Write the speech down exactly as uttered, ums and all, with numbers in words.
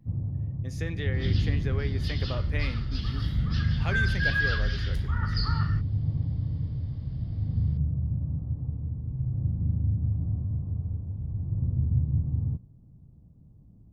Incendiary changed the way you think about pain. How do you think I feel about this record?